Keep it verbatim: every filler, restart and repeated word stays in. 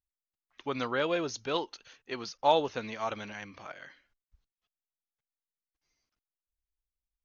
When the railway was built, it was all within the Ottoman Empire.